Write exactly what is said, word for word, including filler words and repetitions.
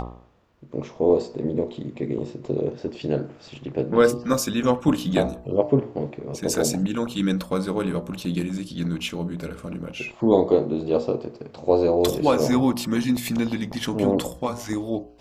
Donc je crois, ouais, c'était Milan qui, qui a gagné cette, euh, cette finale, si je dis pas de Ouais, bêtises. non, c'est Liverpool qui gagne. Liverpool? Ok, C'est autant ça, pour c'est moi. Milan qui mène trois zéro et Liverpool qui a égalisé, qui gagne de tir au but à la fin du C'est match. fou hein, quand même de se dire ça, t'étais trois zéro, t'es trois sûr. zéro, t'imagines finale de Ligue des Champions Mm. trois zéro.